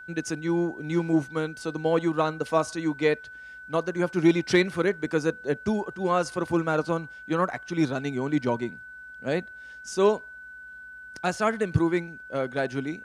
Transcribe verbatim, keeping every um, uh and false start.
It's a new new movement, so the more you run, the faster you get. Not that you have to really train for it, because at, at two, two hours for a full marathon, you're not actually running, you're only jogging, right? So I started improving uh, gradually.